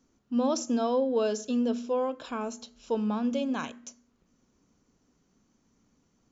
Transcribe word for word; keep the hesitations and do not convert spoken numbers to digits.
More snow was in the forecast for Monday night.